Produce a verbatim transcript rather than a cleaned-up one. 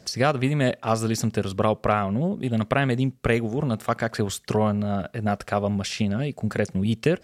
Сега да видим аз дали съм те разбрал правилно и да направим един преговор на това как се е устроена една такава машина и конкретно итер